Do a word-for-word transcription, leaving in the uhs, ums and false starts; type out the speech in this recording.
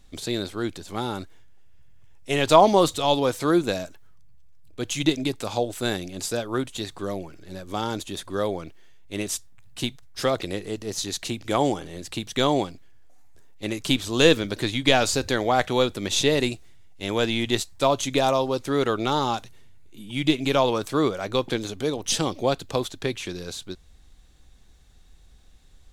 I'm seeing this root that's fine. And it's almost all the way through that, but you didn't get the whole thing. And so that root's just growing, and that vine's just growing, and it's keep trucking it. it it's just keep going, and it keeps going, and it keeps living because you guys sit there and whacked away with the machete, and whether you just thought you got all the way through it or not, you didn't get all the way through it. I go up there and there's a big old chunk. We'll have to post a picture of this, but